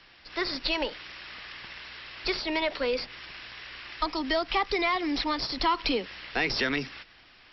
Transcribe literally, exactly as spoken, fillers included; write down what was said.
This is Jimmy. Just a minute, please. Uncle Bill, Captain Adams wants to talk to you. Thanks, Jimmy.